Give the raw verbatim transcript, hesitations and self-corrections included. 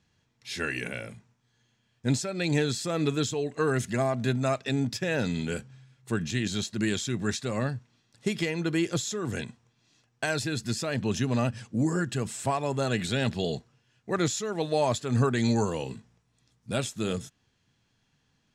Sure you have. In sending his son to this old earth, God did not intend for Jesus to be a superstar. He came to be a servant. As his disciples, you and I, we're to follow that example. We're to serve a lost and hurting world. That's the